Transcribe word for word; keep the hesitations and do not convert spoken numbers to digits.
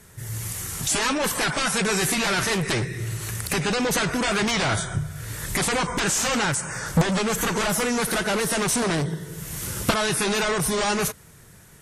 Seamos capaces de decirle a la gente que tenemos altura de miras, que somos personas donde nuestro corazón y nuestra cabeza nos unen para defender a los ciudadanos